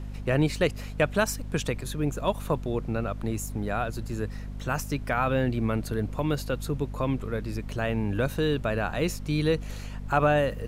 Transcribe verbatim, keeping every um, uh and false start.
Ja, nicht schlecht. Ja, Plastikbesteck ist übrigens auch verboten dann ab nächstem Jahr. Also diese Plastikgabeln, die man zu den Pommes dazu bekommt oder diese kleinen Löffel bei der Eisdiele. Aber